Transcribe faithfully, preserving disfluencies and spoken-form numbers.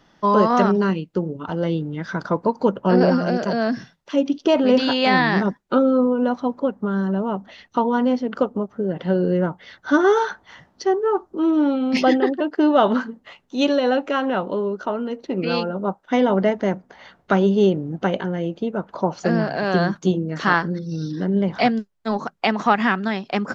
อ๋อเปิดจำหน่ายตั๋วอะไรอย่างเงี้ยค่ะเขาก็กดอเอออนไลน์จากเออเออเออไทยทิกเก็ตเลยค่ะแอวิดีอ่ะมแบบเออแล้วเขากดมาแล้วแบบเขาว่าเนี่ยฉันกดมาเผื่อเธอแบบฮะฉันแบบอืมวันนั้นก็คือแบบกินเลยแล้วกันแบบเออเขานึกถึงเราจริงแล้วแบบให้เราได้แบบไปเห็นไปอะไรที่แบบขอบสเออนามเออจริงๆอะค่ะค่ะอืมนั่นแหละค่ะ แอมหนูแอมขอถามหน่อยแอม